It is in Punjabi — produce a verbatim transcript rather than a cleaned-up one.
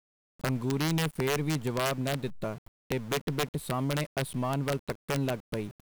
ਅੰਗੂਰੀ ਨੇ ਫੇਰ ਵੀ ਜਵਾਬ ਨਾ ਦਿੱਤਾ ਤੇ ਬਿਟ ਬਿਟ ਸਾਹਮਣੇ ਅਸਮਾਨ ਵੱਲ ਤੱਕਣ ਲੱਗ ਪਈ.